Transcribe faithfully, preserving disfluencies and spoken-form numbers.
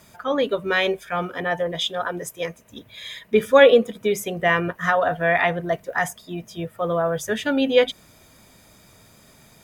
colleague of mine from another national amnesty entity. Before introducing them, however, I would like to ask you to follow our social media